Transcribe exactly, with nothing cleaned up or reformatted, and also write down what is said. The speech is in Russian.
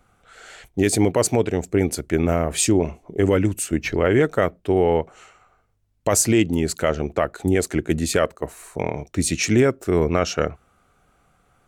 Если мы посмотрим, в принципе, на всю эволюцию человека, то последние, скажем так, несколько десятков тысяч лет наша